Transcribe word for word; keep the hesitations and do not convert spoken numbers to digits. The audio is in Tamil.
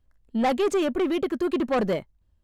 லக்கேஜை எப்படி வீட்டுக்கு தூக்கிட்டு போறது?